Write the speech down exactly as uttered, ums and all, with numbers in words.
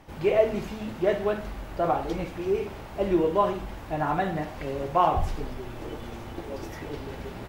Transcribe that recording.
جه قال لي في جدول تبع ال إن إف بي إيه، قال لي والله انا عملنا بعض